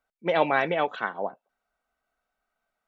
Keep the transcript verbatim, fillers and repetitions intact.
ไม่เอาไม้ไม่เอาขาวอ่ะ